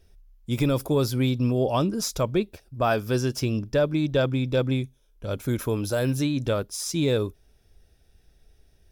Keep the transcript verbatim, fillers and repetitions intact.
You can, of course, read more on this topic by visiting w w w dot food for mzansi dot co.